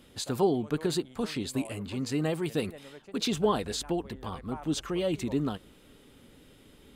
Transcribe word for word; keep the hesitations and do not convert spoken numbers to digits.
Best of all because it pushes the engines in everything, which is why the sport department was created in nineteen